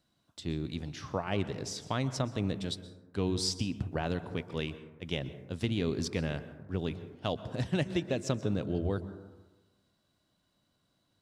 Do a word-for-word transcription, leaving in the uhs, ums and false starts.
to even try this. Find something that just goes steep rather quickly. Again, a video is gonna really help, and I think that's something that will work